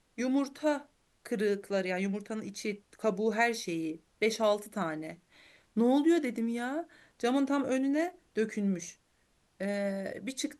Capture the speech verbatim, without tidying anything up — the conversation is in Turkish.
Yumurta kırıkları, yani yumurtanın içi, kabuğu, her şeyi beş altı tane. Ne oluyor dedim ya. Camın tam önüne dökülmüş. Ee, bir çıktım.